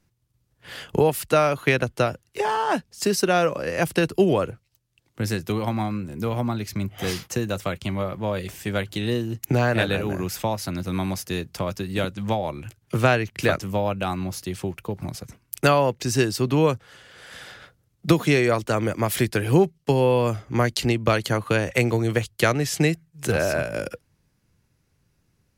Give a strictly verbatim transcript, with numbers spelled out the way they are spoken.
Och ofta sker detta, ja, sådär efter ett år. Precis, då har man, då har man liksom inte tid att varken vara, vara i fyrverkeri nej, nej, eller nej, nej. orosfasen, utan man måste ta ett, göra ett val. Verkligen. För att vardagen måste ju fortgå på något sätt. Ja, precis. Och då, då sker ju allt det här med att man flyttar ihop och man knibbar kanske en gång i veckan i snitt. Alltså.